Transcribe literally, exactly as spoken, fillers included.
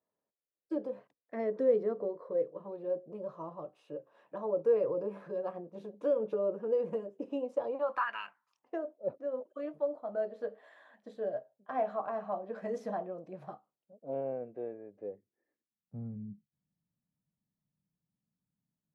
对对，哎，对，就锅盔，然后我觉得那个好好吃。然后我对我对河南就是郑州的那边的印象又大大又就疯疯狂的，就是就是爱好爱好，就很喜欢这种地方。嗯，对对对，嗯